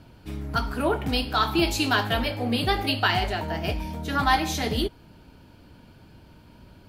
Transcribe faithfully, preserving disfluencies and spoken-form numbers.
अखरोट में काफी अच्छी मात्रा में ओमेगा थ्री पाया जाता है जो हमारे शरीर